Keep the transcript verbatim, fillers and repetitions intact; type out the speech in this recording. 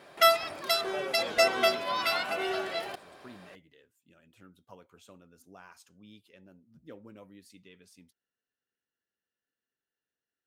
Pretty negative, you know, in terms of public persona this last week. And then, you know, win over U C Davis seems